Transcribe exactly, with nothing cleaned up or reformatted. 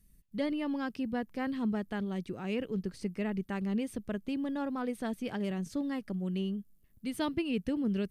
dan yang mengakibatkan hambatan laju air untuk segera ditangani seperti menormalisasi aliran Sungai Kemuning. Di samping itu, menurut